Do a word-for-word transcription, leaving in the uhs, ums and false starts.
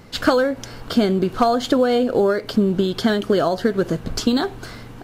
Color can be polished away or it can be chemically altered with a patina.